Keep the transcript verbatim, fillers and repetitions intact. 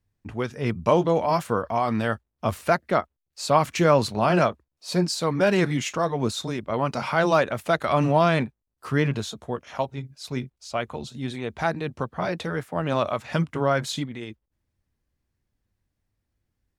with a BOGO offer on their Effeka soft gels lineup. Since so many of you struggle with sleep, I want to highlight Effeka Unwind, created to support healthy sleep cycles using a patented proprietary formula of hemp-derived C B D.